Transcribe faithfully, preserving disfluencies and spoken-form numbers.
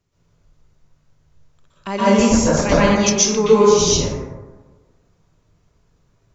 Алиса в стране чудовищ.